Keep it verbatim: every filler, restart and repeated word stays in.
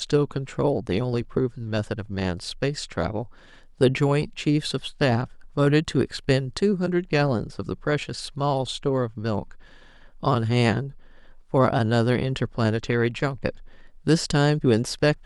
still controlled the only proven method of manned space travel, the Joint Chiefs of Staff voted to expend two hundred gallons of the precious small store of milk on hand for another interplanetary junket, this time to inspect